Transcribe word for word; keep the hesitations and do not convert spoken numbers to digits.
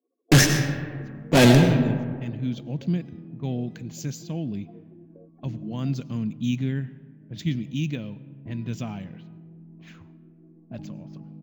and whose ultimate goal consists solely of one's own eager, excuse me, ego and desires. Whew, that's awesome.